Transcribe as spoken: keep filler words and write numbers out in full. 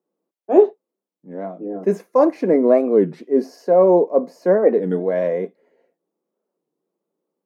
Right? Yeah. yeah. This functioning language is so absurd in a way.